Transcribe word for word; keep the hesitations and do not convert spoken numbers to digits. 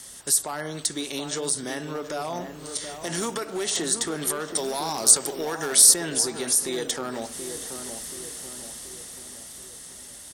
Aspiring to be angels, men rebel. And who but wishes to invert the laws of order sins against the eternal?